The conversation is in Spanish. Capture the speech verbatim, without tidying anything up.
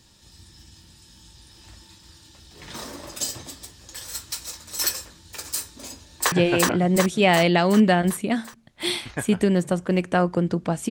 Oye, la energía de la abundancia. Si tú no estás conectado con tu pasión,